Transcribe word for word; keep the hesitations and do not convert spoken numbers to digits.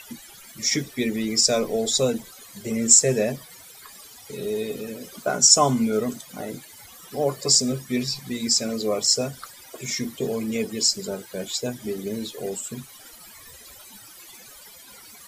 düşük bir bilgisayar olsa denilse de e, ben sanmıyorum. Yani orta sınıf bir bilgisayarınız varsa düşükte oynayabilirsiniz arkadaşlar. Bilginiz olsun.